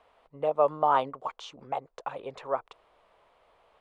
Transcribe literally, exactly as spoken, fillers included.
"Never mind what you meant," I interrupt.